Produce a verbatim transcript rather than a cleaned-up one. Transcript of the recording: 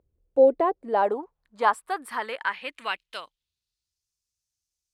पोटात लाडू जास्तच झाले आहेत वाटतं.